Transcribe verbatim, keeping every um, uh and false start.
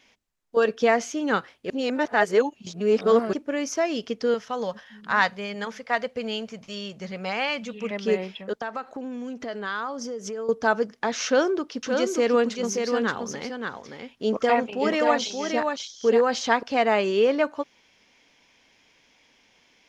Porque assim, ó, eu em minha casa, eu coloquei por isso aí que tu falou. Ah, de não ficar dependente de, de remédio, De porque remédio. eu tava com muita náuseas e eu tava achando que podia Achando ser que o podia ser o anticoncepcional, né? anticoncepcional, né? Então, É, por eu, então, ach- por, eu por ach- eu achar que era ele, eu